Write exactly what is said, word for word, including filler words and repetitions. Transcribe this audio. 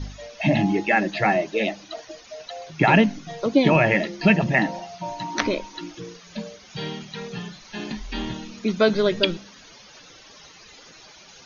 And you gotta try again. Got it? Okay. Go ahead. Click a pen. Okay. These bugs are like those.